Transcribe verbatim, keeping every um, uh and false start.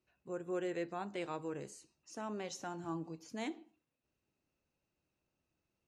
որ որևէ բան տեղավորես։ Սա մեր սանհանգույցն է։